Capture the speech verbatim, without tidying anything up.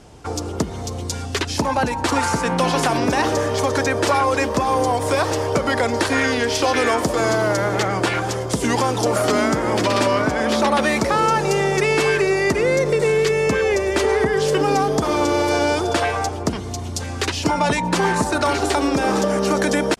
Je m'en bats les couilles, c'est dangereux sa mère. Je vois que des barreaux, des barreaux en fer. Le bécane crie et chante de l'enfer. Sur un gros fer, bah ouais. Je sors la bécane. Je m'en bats les couilles, c'est dangereux sa mère. Je vois que des